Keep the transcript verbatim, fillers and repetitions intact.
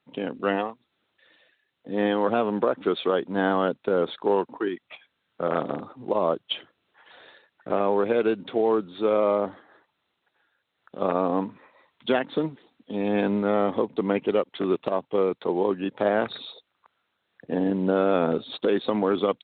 campground. And we're having breakfast right now at uh, Squirrel Creek uh, Lodge. Uh, we're headed towards uh, um, Jackson and uh, hope to make it up to the top of Tologi Pass and uh, stay somewhere up